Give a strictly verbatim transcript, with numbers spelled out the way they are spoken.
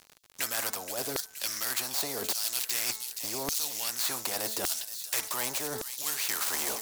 No matter the weather, emergency, or time of day, you're the ones who get it done. At Grainger, we're here for you.